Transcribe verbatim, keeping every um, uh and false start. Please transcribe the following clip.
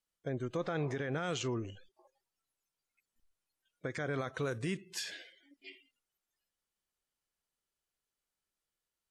pentru tot angrenajul pe care l-a clădit